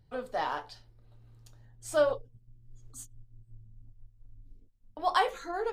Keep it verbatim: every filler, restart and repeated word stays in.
of that. So, well, I've heard